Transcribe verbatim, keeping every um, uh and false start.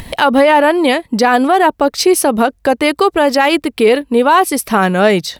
अभयारण्य जानवर आ पक्षी सभक कतेको प्रजाति केर निवास स्थान अछि।